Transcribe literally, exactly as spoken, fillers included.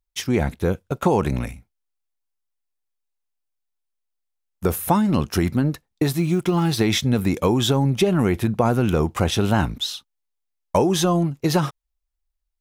each reactor accordingly. The final treatment is the utilization of the ozone generated by the low-pressure lamps. Ozone is a